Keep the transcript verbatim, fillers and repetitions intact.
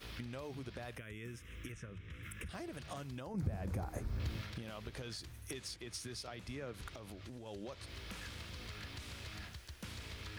You know who the bad guy is. It's a kind of an unknown bad guy, you know, because it's it's this idea of, of well, what